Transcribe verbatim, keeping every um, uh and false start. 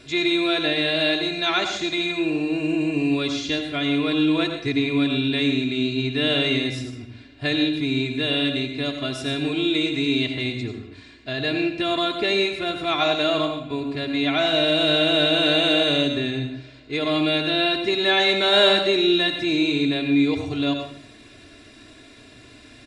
وليال عشر والشفع والوتر والليل إذا يسر هل في ذلك قسم لذي حجر ألم تر كيف فعل ربك بعاد إرم ذات العماد التي لم يخلق